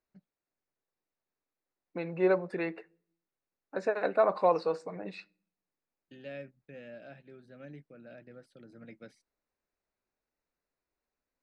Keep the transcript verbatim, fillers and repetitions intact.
من جيل ابو تريكه. سألتها لك خالص اصلا. ماشي. لعب اهلي وزمالك ولا اهلي بس ولا زمالك بس؟